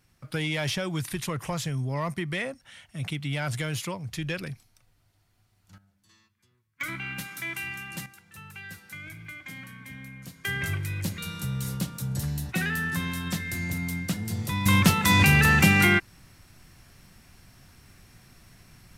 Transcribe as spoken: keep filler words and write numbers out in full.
The uh, show with Fitzroy Crossing and Warumpi Band, and keep the yarns going strong. Too Deadly.